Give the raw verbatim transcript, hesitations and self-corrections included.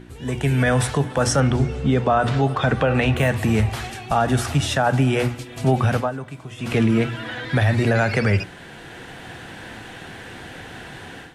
लेकिन मैं उसको पसंद हूँ ये बात वो घर पर नहीं कहती है। आज उसकी शादी है, वो घर वालों की खुशी के लिए मेहंदी लगा के बैठी।